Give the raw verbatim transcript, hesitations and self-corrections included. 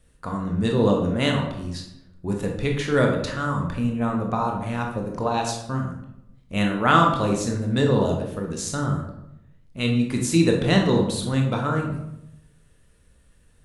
on the middle of the mantelpiece with a picture of a town painted on the bottom half of the glass front, and a round place in the middle of it for the sun, and you could see the pendulum swing behind it.